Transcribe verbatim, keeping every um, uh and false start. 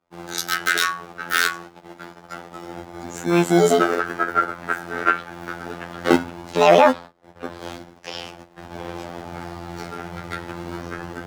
Nice and easy. There we go.